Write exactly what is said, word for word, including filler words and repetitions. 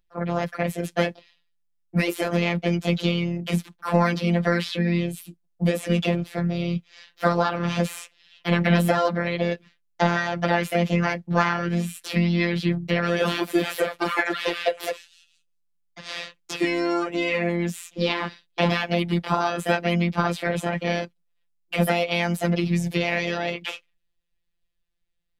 quarter life crisis, but recently I've been thinking, because quarantine anniversary is this weekend for me, for a lot of us, and I'm going to celebrate it. Uh, but I was thinking, like, wow, this two years, you barely lasted so far. Two years, yeah. And that made me pause. That made me pause for a second. Because I am somebody who's very, like,